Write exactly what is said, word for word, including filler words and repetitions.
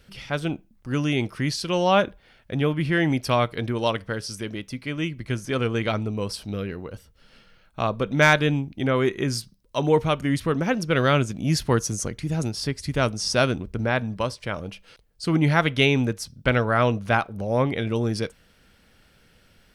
hasn't really increased it a lot. And you'll be hearing me talk and do a lot of comparisons to the N B A two K League because it's the other league I'm the most familiar with. Uh, but Madden, you know, is a more popular esport. Madden's been around as an esport since like two thousand six, two thousand seven with the Madden Bus Challenge. So when you have a game that's been around that long and it only is at